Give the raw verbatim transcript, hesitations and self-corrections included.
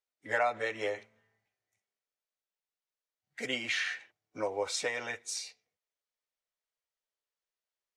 Graber je kríž, Novoselec,